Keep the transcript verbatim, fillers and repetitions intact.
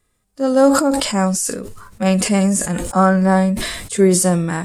The local council maintains an online tourism map.